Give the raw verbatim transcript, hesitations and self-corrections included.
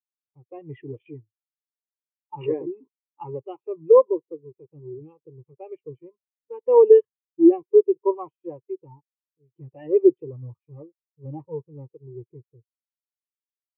מכנסיים משולשים. אז, כן. אתה, אז אתה עכשיו לא בוקס בקבוצת המורים, אתה מכנסיים משולשים, ואתה הולך לעשות את כל מה שעשית, כי אתה העבד שלנו עכשיו, ואנחנו רוצים לעשות מזה כסף.